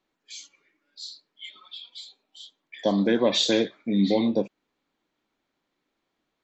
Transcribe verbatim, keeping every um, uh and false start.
També va ser un bon defensor.